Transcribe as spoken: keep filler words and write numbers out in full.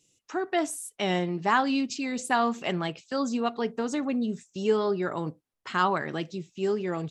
purpose and value to yourself and like fills you up, like those are when you feel your own power, like you feel your own